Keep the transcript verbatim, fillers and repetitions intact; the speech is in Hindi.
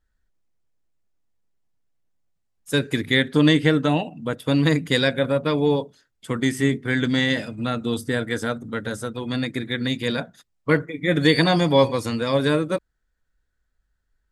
सर क्रिकेट तो नहीं खेलता हूँ, बचपन में खेला करता था वो, छोटी सी फील्ड में अपना दोस्त यार के साथ, बट ऐसा तो मैंने क्रिकेट नहीं खेला। बट क्रिकेट देखना मैं बहुत पसंद है, और ज्यादातर